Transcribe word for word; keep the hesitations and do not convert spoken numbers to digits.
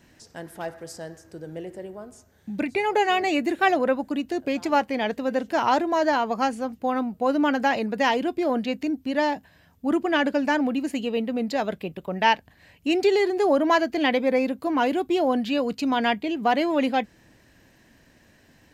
and five percent to the military ones. பிரிட்டனுடனான எதிர்கால உறவு குறித்து பேச்சுவார்த்தை நடத்துவதற்கு ஆறு மாத அவகாசம் போதுமானதா என்பதை ஐரோப்பிய ஒன்றியத்தின் பிற உறுப்பு நாடுகள் தான் முடிவு செய்ய வேண்டும் என்று அவர் கேட்டுக்கொண்டார். இன்றிலிருந்து ஒரு மாதத்தில் நடைபெற இருக்கும் ஐரோப்பிய ஒன்றிய உச்சி மாநாட்டில் வரைவு வழிகாட்டு